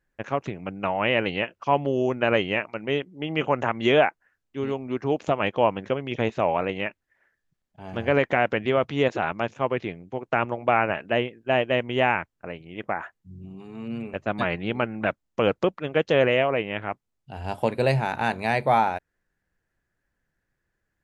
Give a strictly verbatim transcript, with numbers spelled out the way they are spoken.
เข้าถึงมันน้อยอะไรเงี้ยข้อมูลอะไรเงี้ยมันไม่ไม่มีคนทำเยอะยูทง YouTube สมัยก่อนมันก็ไม่มีใครสอนอะไรเงี้ยมันก็เลยกลายเป็นที่ว่าพี่สามารถเข้าไปถึงพวกตามโรงพยาบาลอ่ะได้ได้ได้ไม่ยากอะไรอย่างนี้ดีกว่าแต่สมัยนี้มันแบบเปิดปุ๊บนึงก็เจอแล้วอะไรเงี้ยครับอ่าคนก็เลยหาอ่านง่ายกว่า